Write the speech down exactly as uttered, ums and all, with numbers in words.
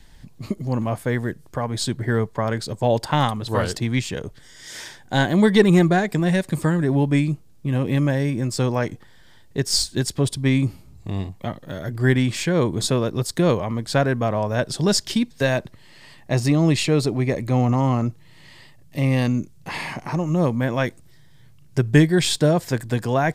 one of my favorite probably superhero products of all time as far right. as a T V show. Uh, and we're getting him back, and they have confirmed it will be, you know, M A, and so like it's it's supposed to be mm. a, a gritty show. So like, let's go. I'm excited about all that. So let's keep that as the only shows that we got going on. And I don't know, man, like the bigger stuff, the the Galactic